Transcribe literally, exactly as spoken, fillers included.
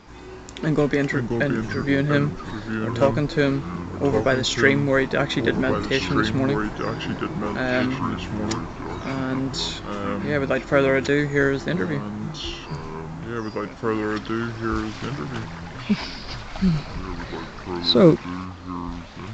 I'm going to be inter interviewing him, or talking to him over by the stream where he actually did meditation this morning. Um, and yeah, without further ado, here is the interview. And, yeah, without further ado, here is the interview. So,